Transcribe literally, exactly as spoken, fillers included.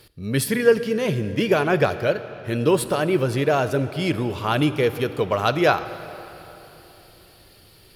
مصری لڑکی نے ہندی گانا گا کر ہندوستانی وزیر اعظم کی روحانی کیفیت کو بڑھا دیا۔